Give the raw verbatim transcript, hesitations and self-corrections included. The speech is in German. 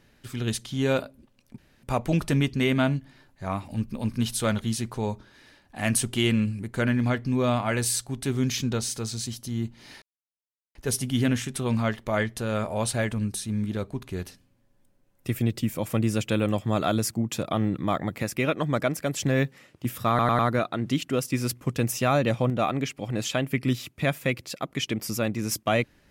zu viel riskiere, ein paar Punkte mitnehmen, ja, und, und nicht so ein Risiko einzugehen. Wir können ihm halt nur alles Gute wünschen, dass, dass er sich die, dass die Gehirnerschütterung halt bald äh, ausheilt und ihm wieder gut geht. Definitiv auch von dieser Stelle nochmal alles Gute an Marc Marquez. Gerald, nochmal ganz, ganz schnell die Frage an dich. Du hast dieses Potenzial der Honda angesprochen. Es scheint wirklich perfekt abgestimmt zu sein, dieses Bike.